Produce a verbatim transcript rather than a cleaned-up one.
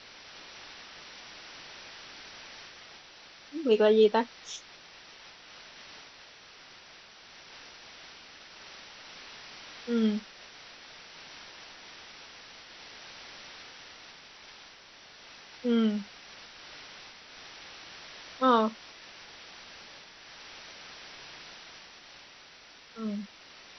Việc là gì ta? Ừ. Ừ. Ờ. Ừ.